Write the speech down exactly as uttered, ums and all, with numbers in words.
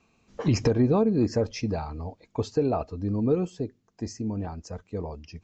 Il territorio di Sarcidano è costellato di numerose testimonianze archeologiche.